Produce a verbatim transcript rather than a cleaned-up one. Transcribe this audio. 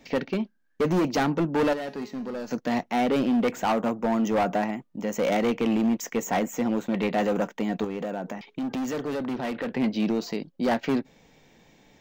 करके। यदि एग्जाम्पल बोला जाए तो इसमें बोला जा सकता है array index out of bound जो आता है, जैसे एरे के लिमिट्स के साइज से हम उसमें डेटा जब रखते हैं तो एरर आता है। इंटीजर को जब डिवाइड करते हैं जीरो से, या फिर